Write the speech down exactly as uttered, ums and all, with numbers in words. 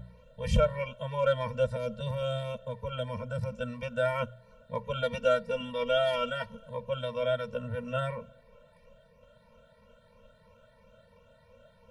وشر الأمور محدثاتها وكل محدثة بدعة وكل بدعة ضلالة وكل ضلالة في النار.